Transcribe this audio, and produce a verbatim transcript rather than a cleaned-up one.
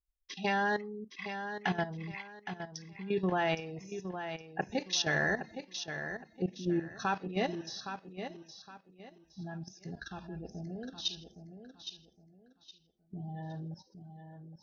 can can um, um, utilize utilize a picture a picture if you copy it copy it copy it and I'm just going to copy the image and and